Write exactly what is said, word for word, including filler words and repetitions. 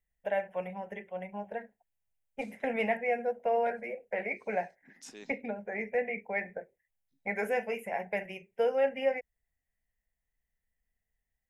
otra, y pones otra y pones otra, y terminas viendo todo el día películas Sí, y no te diste ni cuenta. Entonces pues dice, ay, perdí todo el día